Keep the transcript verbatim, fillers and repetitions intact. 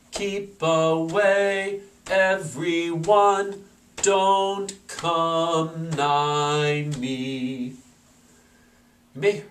Keep away, everyone, don't come nigh me. You may